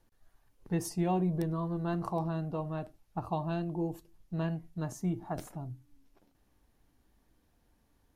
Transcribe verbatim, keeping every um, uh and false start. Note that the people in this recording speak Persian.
بسیاری به نام من خواهند آمد و خواهند گفت من مسیح هستم.